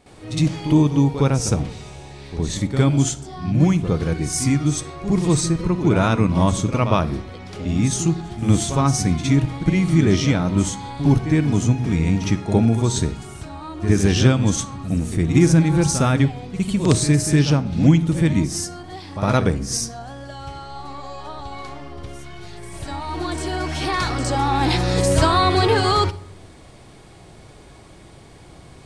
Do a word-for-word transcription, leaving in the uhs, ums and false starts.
de todo o coração, pois ficamos muito agradecidos por você procurar o nosso trabalho, e isso nos faz sentir privilegiados por termos um cliente como você. Desejamos um feliz aniversário e que você seja muito feliz. Parabéns!